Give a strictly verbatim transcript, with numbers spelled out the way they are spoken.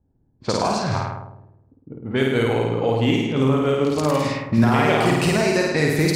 som også har. Hvem? Orgie, eller hvad? Hvem snakker om? Nej, kender I den uh,